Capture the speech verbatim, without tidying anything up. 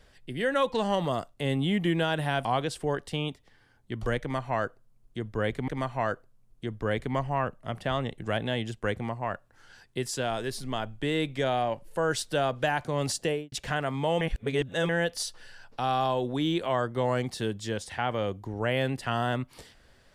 If you're in Oklahoma and you do not have August fourteenth, you're breaking my heart. You're breaking my heart. You're breaking my heart. I'm telling you, right now, you're just breaking my heart. It's uh, this is my big uh, first uh, back on stage kind of moment. Big appearance. Uh, we are going to just have a grand time.